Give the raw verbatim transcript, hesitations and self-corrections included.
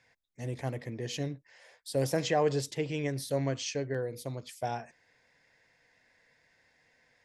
any kind of condition. So essentially, I was just taking in so much sugar and so much fat